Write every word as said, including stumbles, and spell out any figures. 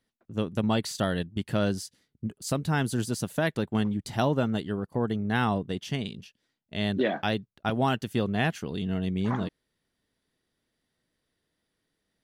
the the mic started, because sometimes there's this effect, like when you tell them that you're recording now, they change. And yeah. I I want it to feel natural, you know what I mean? Like